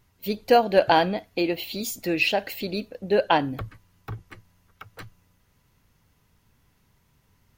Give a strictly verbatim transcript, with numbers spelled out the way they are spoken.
Victor de Han est le fils de Jacques-Philippe de Han.